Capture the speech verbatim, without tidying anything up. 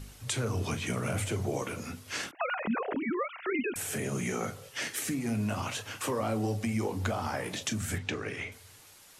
Tell what you're after, Warden. Failure. Fear not, for I will be your guide to victory.